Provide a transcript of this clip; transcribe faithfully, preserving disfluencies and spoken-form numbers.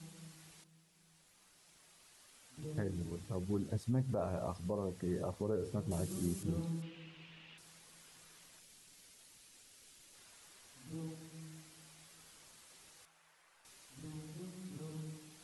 حلو. طب والاسماك بقى اخبارك ايه؟ اخبار الاسماك معاك ايه فيها؟